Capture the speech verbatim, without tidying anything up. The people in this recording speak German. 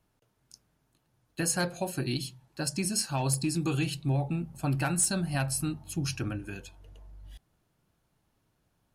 Deshalb hoffe ich, dass dieses Haus diesem Bericht morgen von ganzem Herzen zustimmen wird.